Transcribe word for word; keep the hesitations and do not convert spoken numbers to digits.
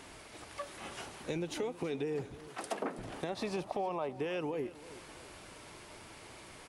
And the truck went dead. Now she's just pouring like dead weight.